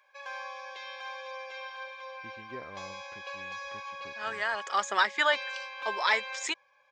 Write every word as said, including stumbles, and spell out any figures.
You can get around pretty pretty quickly. Oh yeah, that's awesome. I feel like oh, I've seen